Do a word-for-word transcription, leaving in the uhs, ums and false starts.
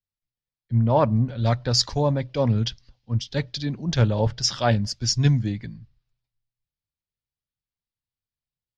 Im Norden lag das Corps Macdonald und deckte den Unterlauf des Rheins bis Nimwegen.